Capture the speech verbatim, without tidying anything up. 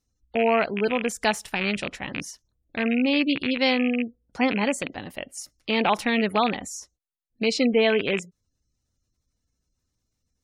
or little discussed financial trends, or maybe even plant medicine benefits and alternative wellness. Mission Daily is